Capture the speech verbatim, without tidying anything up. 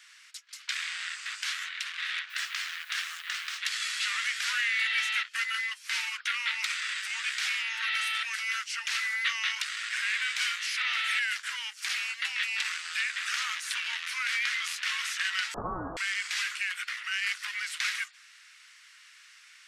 Made wicked, made from this wicked.